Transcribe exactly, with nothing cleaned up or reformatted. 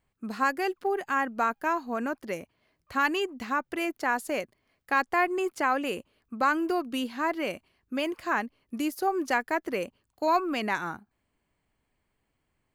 ᱵᱷᱟᱜᱚᱞᱯᱩᱨ ᱟᱨ ᱵᱟᱸᱠᱟ ᱦᱚᱱᱚᱛ ᱨᱮ ᱛᱷᱟᱹᱱᱤᱛ ᱫᱷᱟᱯ ᱨᱮ ᱪᱟᱥᱮᱫ ᱠᱟᱛᱟᱨᱱᱤ ᱪᱟᱣᱞᱮ ᱵᱟᱝ ᱫᱚ ᱵᱤᱦᱟᱨ ᱨᱮ ᱢᱮᱱᱠᱷᱟᱱ ᱫᱤᱥᱚᱢ ᱡᱟᱠᱟᱛ ᱨᱮ ᱠᱚᱢ ᱢᱮᱱᱟᱜᱼᱟ ᱾